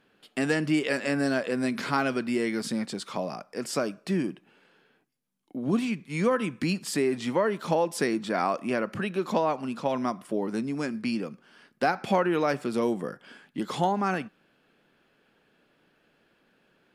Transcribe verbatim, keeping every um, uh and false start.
And then D- and then uh, and then kind of a Diego Sanchez call out. It's like, dude, what do you? You already beat Sage. You've already called Sage out. You had a pretty good call out when you called him out before. Then you went and beat him. That part of your life is over. You call him out again.